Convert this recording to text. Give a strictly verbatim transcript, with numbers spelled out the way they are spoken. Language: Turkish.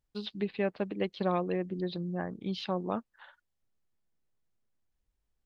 bir fiyata bile kiralayabilirim yani inşallah.